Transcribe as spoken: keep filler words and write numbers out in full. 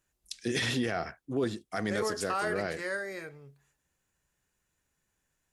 Yeah. Well, I mean, they that's were exactly tired right. Of carrying